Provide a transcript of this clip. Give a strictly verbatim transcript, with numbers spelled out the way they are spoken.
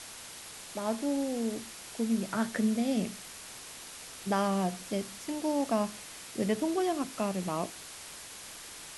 나도 고민이. 아, 근데 나 제 친구가 외대 통번역학과를 나